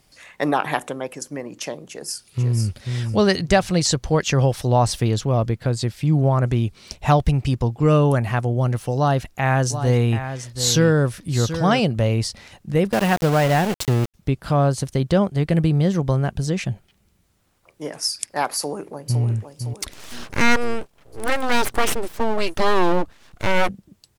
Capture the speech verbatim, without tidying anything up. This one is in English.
and not have to make as many changes. Just, mm. Well, it definitely supports your whole philosophy as well, because if you want to be helping people grow and have a wonderful life as, life, they, as they serve your serve. client base, they've got to have the right attitude, because if they don't, they're going to be miserable in that position. Yes, absolutely, absolutely, mm. absolutely. Um, one last question before we go. Uh,